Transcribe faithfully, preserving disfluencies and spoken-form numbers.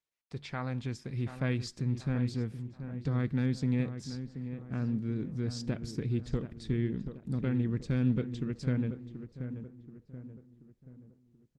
the challenges that he faced in terms of diagnosing it and the, the steps that he took to not only return but to return it.